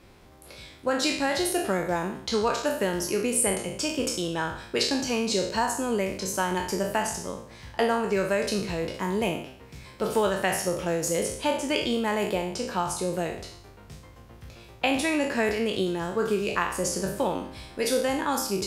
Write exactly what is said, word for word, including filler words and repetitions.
Once you purchase the program, to watch the films you'll be sent a ticket email which contains your personal link to sign up to the festival, along with your voting code and link. Before the festival closes, head to the email again to cast your vote. Entering the code in the email will give you access to the form, which will then ask you to